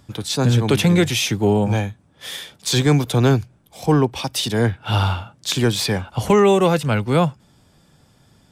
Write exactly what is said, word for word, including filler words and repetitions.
또 친한 직원 또 챙겨주시고. 네. 지금부터는 홀로 파티를 아. 즐겨주세요. 아, 홀로로 하지 말고요.